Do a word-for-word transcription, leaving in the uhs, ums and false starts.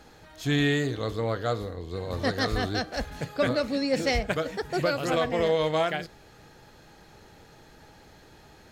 Sí, les de la casa, les de, les de casa, sí. Com no podia ser. Va, vaig fer la prova abans.